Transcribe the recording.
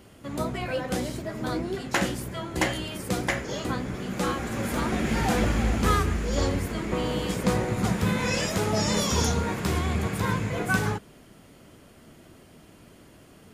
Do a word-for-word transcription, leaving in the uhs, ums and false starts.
The mulberry bush, the monkey chased the weasel. The monkey watched his own blood. Up goes the weasel.